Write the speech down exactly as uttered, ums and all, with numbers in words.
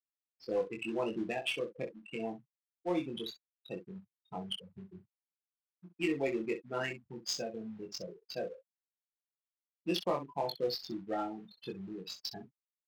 So if you want to do that shortcut, you can, or you can just type in times one hundred. Either way, you'll get nine point seven, et cetera, et cetera. This problem calls for us to round to the nearest tenth.